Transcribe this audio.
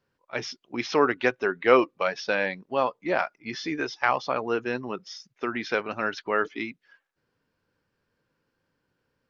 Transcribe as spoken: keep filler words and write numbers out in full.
I, we sort of get their goat by saying, well, yeah, you see this house I live in with thirty-seven hundred square feet?